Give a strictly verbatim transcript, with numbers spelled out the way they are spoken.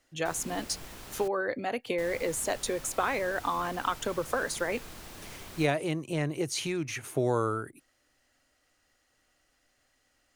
adjustment for Medicare is set to expire on October first, right? Yeah, and and it's huge for